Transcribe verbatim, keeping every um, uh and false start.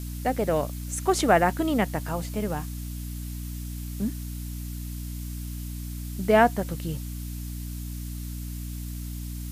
だけど少しは楽になった顔してるわ。ん？出会った時